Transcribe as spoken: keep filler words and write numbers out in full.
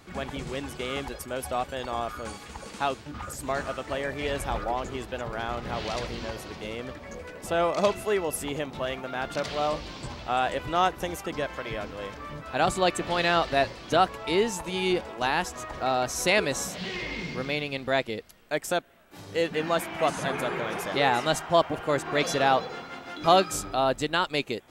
when he wins games, it's most often off of how smart of a player he is, how long he's been around, how well he knows the game. So hopefully we'll see him playing the matchup well. Uh, if not, things could get pretty ugly. I'd also like to point out that Duck is the last uh, Samus remaining in bracket. Except it, unless Plup ends up going Samus. Yeah, unless Plup, of course, breaks it out. Hugs uh, did not make it